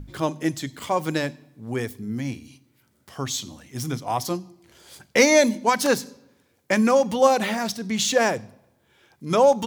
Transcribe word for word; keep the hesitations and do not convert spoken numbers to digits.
come into covenant with me personally. Isn't this awesome? And watch this. And no blood has to be shed. No